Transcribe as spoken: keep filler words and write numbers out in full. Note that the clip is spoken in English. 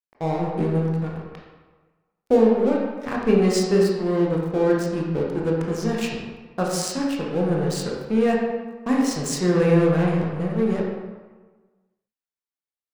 all humankind. For what happiness this world affords equal to the possession of such a woman as Sophia, I sincerely own I have never yet